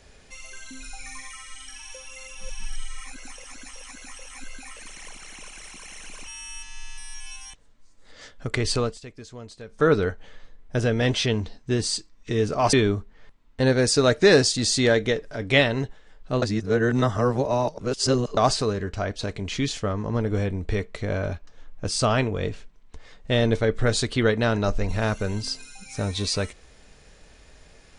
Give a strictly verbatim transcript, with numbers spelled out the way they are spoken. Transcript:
Okay, so let's take this one step further. As I mentioned, this is also, and if I select this, you see I get again oscillator types I can choose from. I'm going to go ahead and pick uh, a sine wave, and if I press the key right now, nothing happens. It sounds just like